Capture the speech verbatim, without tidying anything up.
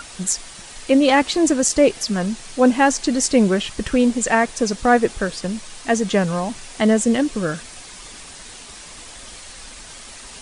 In the actions of a statesman, one has to distinguish between his acts as a private person, as a general, and as an emperor.